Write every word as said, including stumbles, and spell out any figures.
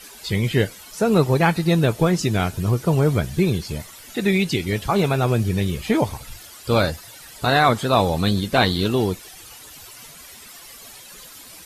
形势，三个国家之间的关系呢可能会更为稳定一些，这对于解决朝鲜半岛问题呢也是有好处。对，大家要知道我们一带一路